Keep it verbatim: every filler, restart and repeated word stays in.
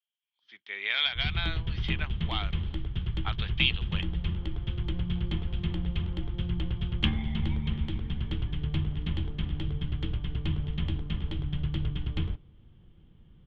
Si te diera la gana, hicieras un cuadro. A tu estilo, pues.